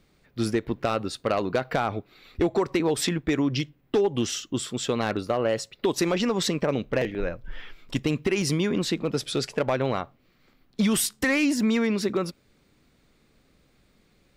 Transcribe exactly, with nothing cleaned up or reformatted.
dos deputados para alugar carro. Eu cortei o auxílio Peru de todos os funcionários da Lesp. Todos. Você imagina você entrar num prédio dela, que tem três mil e não sei quantas pessoas que trabalham lá. E os três mil e não sei quantas